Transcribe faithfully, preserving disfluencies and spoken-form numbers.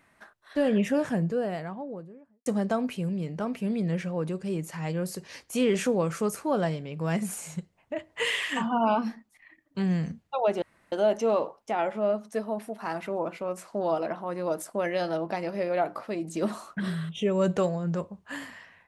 对，你说的很对。然后我就是很喜欢当平民，当平民的时候，我就可以猜，就是即使是我说错了也没关系。啊，嗯。觉得就假如说最后复盘的时候我说错了，然后就我错认了，我感觉会有点儿愧疚。是我懂，我懂。